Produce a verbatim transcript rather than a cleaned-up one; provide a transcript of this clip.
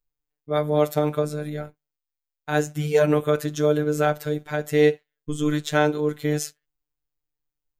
و وارتان کازاریان. از دیگر نکات جالب ضبط‌های پته، حضور چند ارکستر